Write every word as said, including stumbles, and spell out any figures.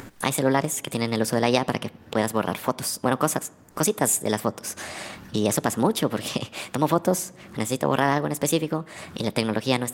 Hay celulares que tienen el uso de la I A para que puedas borrar fotos, bueno, cosas, cositas de las fotos. Y eso pasa mucho porque tomo fotos, necesito borrar algo en específico y la tecnología no está